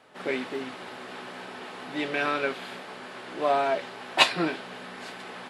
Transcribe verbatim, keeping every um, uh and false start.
creepy. The amount of like